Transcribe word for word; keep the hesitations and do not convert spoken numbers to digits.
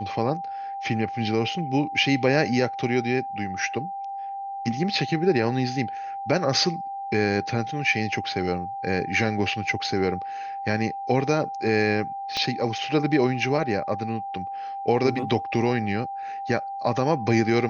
falan, film yapımcılar olsun, bu şeyi bayağı iyi aktarıyor diye duymuştum. İlgimi çekebilir ya, onu izleyeyim. Ben asıl e, Tarantino'nun şeyini çok seviyorum. E, Django'sunu çok seviyorum. Yani orada e, şey, Avusturyalı bir oyuncu var ya, adını unuttum. Hı Orada bir hı. doktoru oynuyor. Ya adama bayılıyorum.